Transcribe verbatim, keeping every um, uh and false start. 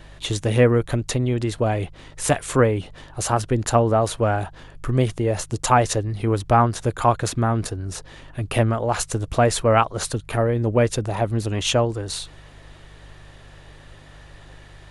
As the hero continued his way, set free, as has been told elsewhere, Prometheus, the Titan, who was bound to the Caucasus Mountains, and came at last to the place where Atlas stood carrying the weight of the heavens on his shoulders.